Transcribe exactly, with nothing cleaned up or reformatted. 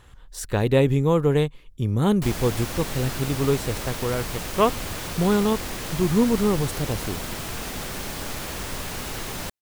স্কাইডাইভিঙৰ দৰে ইমান বিপদযুক্ত খেলা খেলিবলৈ চেষ্টা কৰাৰ ক্ষেত্ৰত মই অলপ দোধোৰ-মোধোৰ অৱস্থাত আছোঁ।